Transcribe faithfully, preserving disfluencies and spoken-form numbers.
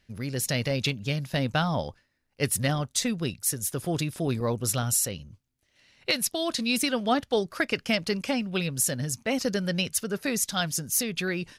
Real estate agent Yanfei Bao. It's now two weeks since the forty-four-year-old was last seen. In sport, New Zealand white ball cricket captain Kane Williamson has batted in the nets for the first time since surgery